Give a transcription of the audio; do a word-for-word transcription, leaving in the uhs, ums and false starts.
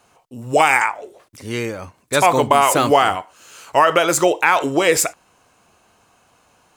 Wow. Yeah. That's Talk about wow. All right, Black, let's go out west.